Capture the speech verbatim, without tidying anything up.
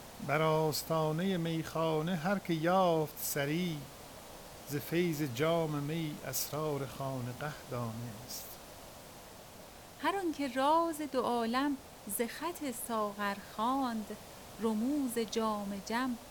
بر آستانه میخانه هر که یافت سری، ز فیض جام می اسرار خانقه دانست. هر آن که راز دو عالم ز خط ساغر خواند، رموز جام جم